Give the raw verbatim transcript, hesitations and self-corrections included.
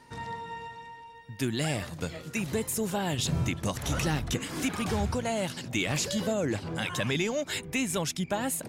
De l'herbe, des bêtes sauvages, des portes qui claquent, des brigands en colère, des haches qui volent, un caméléon, des anges qui passent,